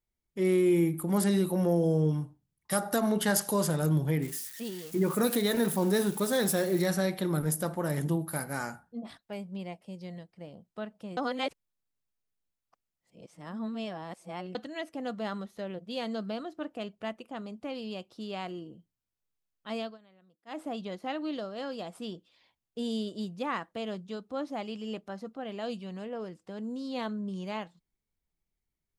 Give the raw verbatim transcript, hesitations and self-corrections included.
eh, ¿cómo se dice? Como capta muchas cosas las mujeres. Sí. Y yo creo que ella en el fondo de sus cosas, él sabe- ella sabe que el man está por ahí en su cagada. Nah, pues mira que yo no creo, porque una esa me va a hacer algo. Otro no es que nos veamos todos los días, nos vemos porque él prácticamente vive aquí al, hay agua en mi casa y yo salgo y lo veo y así. Y, y ya, pero yo puedo salir y le paso por el lado y yo no lo vuelto ni a mirar.